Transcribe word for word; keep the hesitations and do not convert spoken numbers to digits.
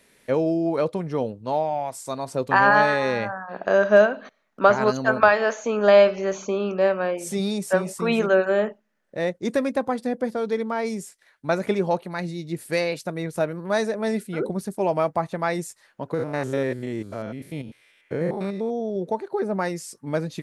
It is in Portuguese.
É o Elton John. Nossa, nossa, Elton John é. Ah, aham. Umas músicas Caramba. mais assim, leves, assim, né? Mais Sim, sim, sim, sim. tranquila, né? É, e também tem a parte do repertório dele mais, mais aquele rock mais de, de festa mesmo, sabe? Mas, mas enfim, é como você falou, a maior parte é mais uma coisa mais leve, ah, enfim. Eu recomendo qualquer coisa mais, mais antiga